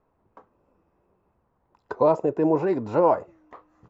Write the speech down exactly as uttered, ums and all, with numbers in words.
Классный ты мужик, Джой!